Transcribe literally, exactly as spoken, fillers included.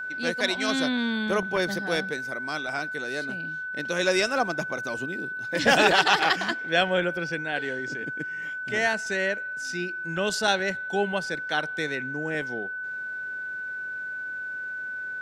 Y es cariñosa, mm, pero puede, se puede pensar mal, ajá, que la Diana. Sí. Entonces la Diana la mandas para Estados Unidos. Veamos el otro escenario, dice. ¿Qué hacer si no sabes cómo acercarte de nuevo?